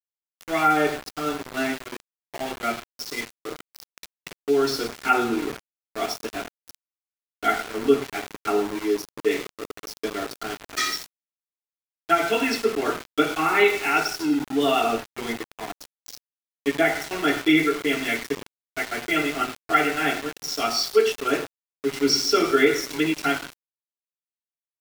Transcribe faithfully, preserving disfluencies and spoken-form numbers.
tribe, tongue, language, all about the same chorus of hallelujah across the heavens. We're not going to look at the hallelujahs today, but let's spend our time on this. Now, I've told you this before, but I absolutely love going to concerts. In fact, it's one of my favorite family activities. In fact, my family on Friday night went and saw Switchfoot, which was so great. So many times